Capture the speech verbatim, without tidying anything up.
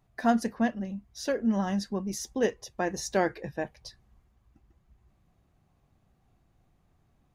Consequently, certain lines will be split by the Stark effect.